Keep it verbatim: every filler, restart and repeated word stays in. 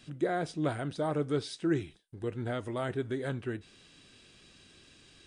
gas lamps out of the street wouldn't have lighted the entry.